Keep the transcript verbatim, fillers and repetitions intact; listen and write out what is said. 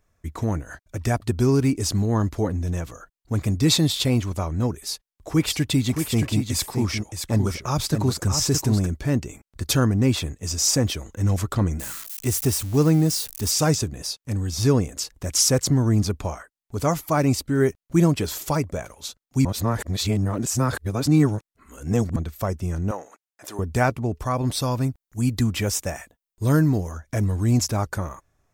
Corner. Adaptability is more important than ever. When conditions change without notice, quick strategic quick thinking strategic is crucial. Is crucial. And with obstacles and with consistently obstacles impending, determination is essential in overcoming them. It's this willingness, decisiveness, and resilience that sets Marines apart. With our fighting spirit, we don't just fight battles. We must not to fight the unknown. And through adaptable problem solving, we do just that. Learn more at marines dot com.